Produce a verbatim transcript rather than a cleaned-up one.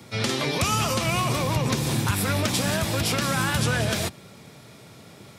Whoa, I feel the temperature rising.